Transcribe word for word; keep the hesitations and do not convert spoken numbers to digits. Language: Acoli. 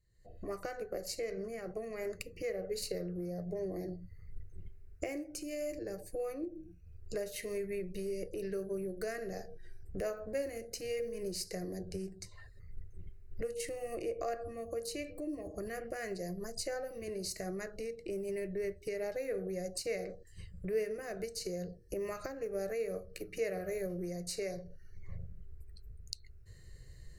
mwaka alip acel mia abongwen ki pyera abicel wiye abongwen. En tye lapwony lacung i wi biye i lobo Uganda dok bene tye minista madit. Lucung i ot moko cik gumoko Nabanja macalo minista madit i nino dwe pyera aryo wiye acel dwe me abicel i mwaka alip aryo ki pyera aryo wiye acel.